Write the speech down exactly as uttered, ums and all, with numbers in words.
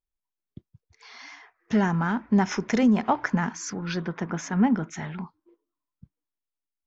Plama na futrynie okna służy do tego samego celu.